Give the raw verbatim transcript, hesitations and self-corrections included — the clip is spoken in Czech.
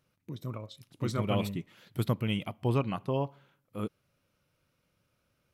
Pojistné události. Pojistné události. Pojistné plnění. A pozor na to,